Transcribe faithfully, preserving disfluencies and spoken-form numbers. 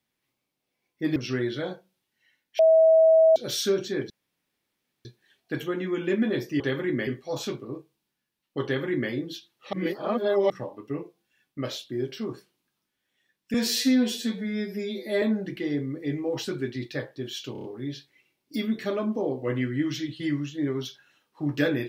In his razor, asserted that when you eliminate the whatever remains impossible, whatever remains, however probable, must be the truth. This seems to be the end game in most of the detective stories. Even Columbo, when you usually he usually knows who done it,